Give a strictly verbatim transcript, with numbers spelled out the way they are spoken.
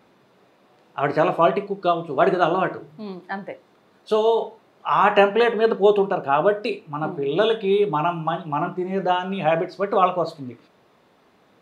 ఆవిడ చాలా faulty cook కావచ్చు, వాడికి అది అలవాటు అంతే. సో ఆ టెంప్లెట్ మీద పోతుంటారు. కాబట్టి మన పిల్లలకి మనం మనం తినేదాన్ని హ్యాబిట్స్ బట్టి వాళ్ళకి వస్తుంది.